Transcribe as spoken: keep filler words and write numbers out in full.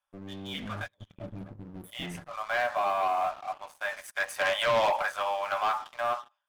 Sì, secondo me va a mostrare discrezione. Io ho preso una macchina